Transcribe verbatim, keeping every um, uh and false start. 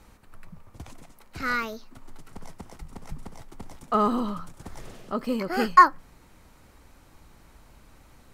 Hi. Oh. Okay, okay. Oh.